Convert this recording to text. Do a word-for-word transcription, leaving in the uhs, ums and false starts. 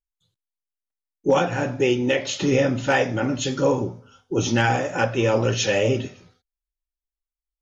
What had been next to him five minutes ago was now at the other side.